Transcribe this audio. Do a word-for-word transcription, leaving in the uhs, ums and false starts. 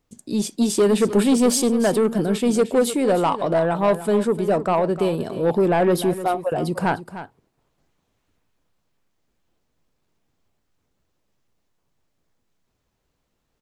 一一些的是不是一些新的，就是可能是一些过去的老的，然后分数比较高的电影，我会来来去翻回来去看。